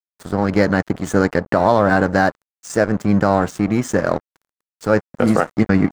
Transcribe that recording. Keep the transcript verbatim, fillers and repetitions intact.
was only getting, I think he said, like a dollar out of that seventeen dollar C D sale. So I, he's, right. you know, you,